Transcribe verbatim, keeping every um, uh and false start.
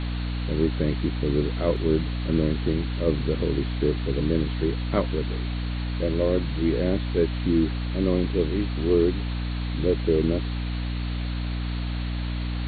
And we thank you for the outward anointing of the Holy Spirit for the ministry outwardly. And Lord, we ask that you anoint every word, that there must